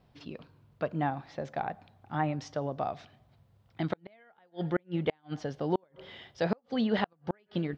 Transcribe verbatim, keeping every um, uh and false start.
you. But no, says God, I am still above. And from there I will bring you down, says the Lord. So hopefully you have a break in your